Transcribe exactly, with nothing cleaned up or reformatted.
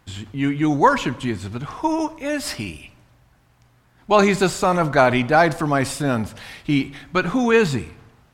You, you worship Jesus, but who is he? Well, he's the Son of God. He died for my sins. He, but who is he?